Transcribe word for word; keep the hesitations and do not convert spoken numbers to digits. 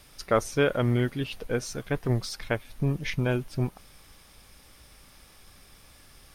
Rettungsgasse ermöglicht es Rettungskräften, schnell zum